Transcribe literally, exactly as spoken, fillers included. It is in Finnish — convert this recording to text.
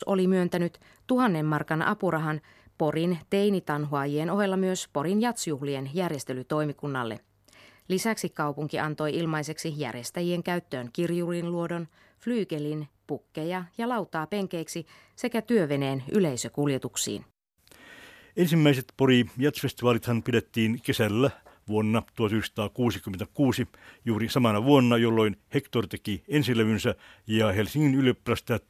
oli myöntänyt tuhannen markan apurahan Porin teinitanhuajien ohella myös Porin jatsjuhlien järjestelytoimikunnalle. Lisäksi kaupunki antoi ilmaiseksi järjestäjien käyttöön kirjurinluodon, flyygelin, pukkeja ja lautaa penkeiksi sekä työveneen yleisökuljetuksiin. Ensimmäiset Pori Jazz-festivaalithan pidettiin kesällä vuonna tuhatyhdeksänsataakuusikymmentäkuusi, juuri samana vuonna, jolloin Hector teki ensilevynsä ja Helsingin ylioppilasteatteri